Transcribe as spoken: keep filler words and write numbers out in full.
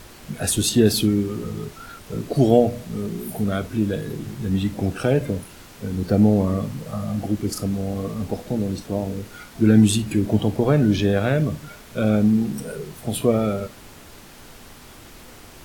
associé à ce euh, courant euh, qu'on a appelé la, la musique concrète, euh, notamment un, un groupe extrêmement important dans l'histoire de la musique contemporaine, le G R M. Euh, François